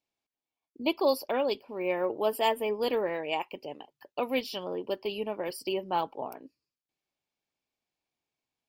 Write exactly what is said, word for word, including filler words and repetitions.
Nicholls' early career was as a literary academic, originally with the University of Melbourne.